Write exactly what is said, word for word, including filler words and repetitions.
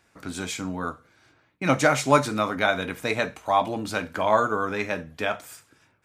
position where, you know, Josh Lugg's another guy that if they had problems at guard or they had depth